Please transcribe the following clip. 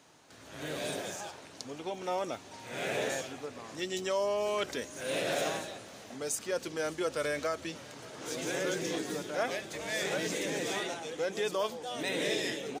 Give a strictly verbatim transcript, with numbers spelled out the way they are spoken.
Mlikuwa mnaona? Yes. Nyinyi nyote? Yes. Mmesikia tumeambiwa tarehe ngapi? twentieth of May.